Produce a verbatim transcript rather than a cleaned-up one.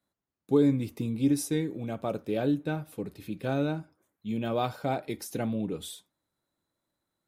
Pueden distinguirse una parte alta, fortificada, y una baja extramuros.